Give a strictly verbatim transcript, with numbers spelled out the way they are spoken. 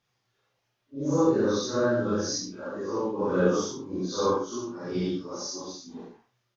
Úvod je rozdělen do desítek kapitol podle dostupných vzorců a jejich vlastností.